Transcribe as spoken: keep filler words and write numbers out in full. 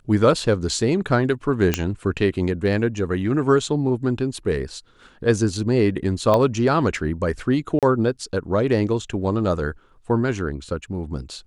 We thus have the same kind of provision for taking advantage of a universal movement in space as is made in solid geometry by three coordinates at right angles to one another for measuring such movements.